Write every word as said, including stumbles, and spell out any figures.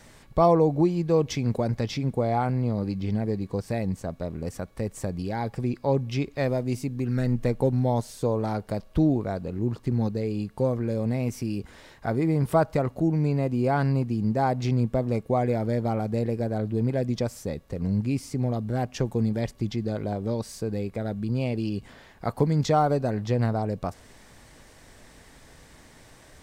Paolo Guido, cinquantacinque anni, originario di Cosenza per l'esattezza di Acri, oggi era visibilmente commosso. La cattura dell'ultimo dei corleonesi arriva infatti al culmine di anni di indagini per le quali aveva la delega dal duemiladiciassette, lunghissimo l'abbraccio con i vertici della R O S dei Carabinieri, a cominciare dal generale Pastore.